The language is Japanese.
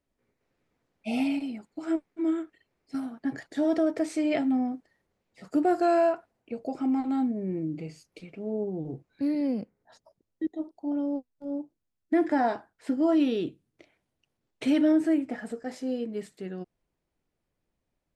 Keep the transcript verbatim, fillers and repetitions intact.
えー、横浜、そう、なんかちょうど私、あの、職場が横浜なんですけど、うん。そういうところ、なんかすごい定番すぎて恥ずかしいんですけど、